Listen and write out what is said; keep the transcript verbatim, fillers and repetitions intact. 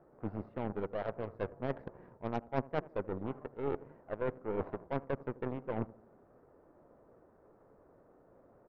position de l'opérateur SatMex, on a trente-quatre satellites et avec euh, ces trente-quatre satellites, on